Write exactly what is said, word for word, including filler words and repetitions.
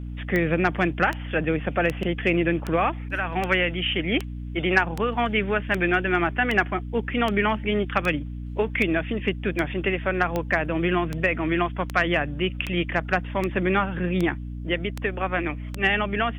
Parce que je n'ai point de place, je ne sais pas laisser traîner dans le couloir. Je l'ai renvoyé chez lui. Il dit, n'a re-rendez-vous à Saint-Benoît demain matin, mais n'a point aucune ambulance qui n'y travaille. Aucune. On fait tout. On fait téléphone la rocade, ambulance beg, ambulance papaya, déclic, la plateforme Saint-Benoît, rien. Il habite Bravano. Mais l'ambulance